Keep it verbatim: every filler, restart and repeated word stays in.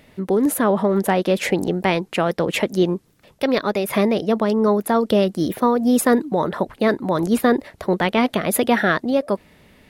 原本受控制嘅傳染病再度出現。今日我哋請嚟一位澳洲嘅兒科醫生黃學恩黃醫生，同大家解釋一下呢一個